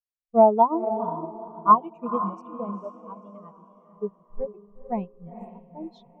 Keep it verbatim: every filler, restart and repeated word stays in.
For a long time, Ida treated Mister Wendell Cabby Abbey with the perfect frankness of friendship.